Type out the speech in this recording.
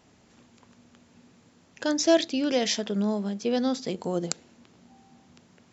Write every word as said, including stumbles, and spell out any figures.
концерт юрия шатунова девяностые годы